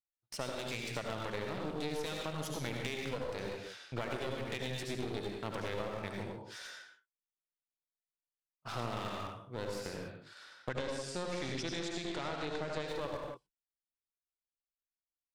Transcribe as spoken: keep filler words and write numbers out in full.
साल में चेंज करना पड़ेगा। तो जैसे अपन उसको मेंटेन करते हैं, गाड़ी का मेंटेनेंस भी तो देखना पड़ेगा अपने को। हाँ वैसे, बट ऐसा फ्यूचरिस्टिक कार देखा जाए तो